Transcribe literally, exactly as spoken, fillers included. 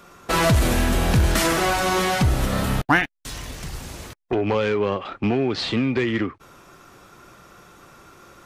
お前はもう死んでいる。